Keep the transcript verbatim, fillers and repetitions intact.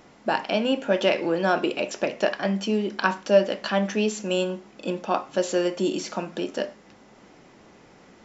but any project would not be expected until after the country's main import facility is completed